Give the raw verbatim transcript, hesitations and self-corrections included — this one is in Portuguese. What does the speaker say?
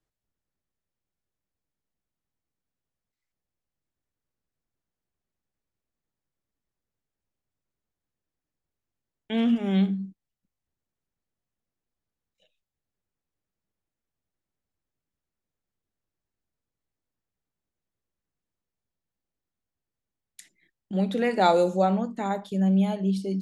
Uhum. Muito legal. Eu vou anotar aqui na minha lista